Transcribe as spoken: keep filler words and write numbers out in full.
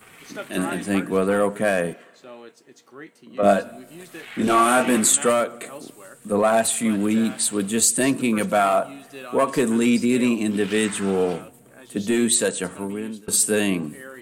and, and think, well, they're okay. So it's it's great to use. But we've used it, you know, I've been struck the last few weeks with just thinking about what could lead any individual to do such a horrendous thing.